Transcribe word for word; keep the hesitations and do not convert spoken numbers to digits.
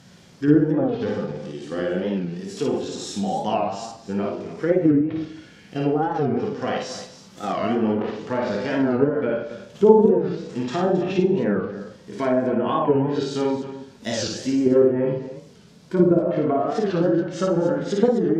They're much different with these, right? I mean, it's still just a small box. They're not looking crazy. And the last thing was the price. Uh, I don't know the price, I can't remember it, but still this entire machine here, if I had an operating system, S S D, everything, comes up to about six hundred, seven hundred, six hundred